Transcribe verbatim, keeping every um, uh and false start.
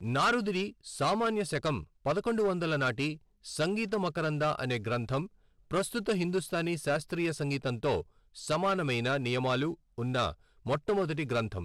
నారదుడి సామాన్య శకం పదకొండు వందల నాటి సంగీత మకరంద అనే గ్రంథం ప్రస్తుత హిందుస్తానీ శాస్త్రీయ సంగీతంతో సమానమైన నియమాలు ఉన్న మొట్టమొదటి గ్రంథం.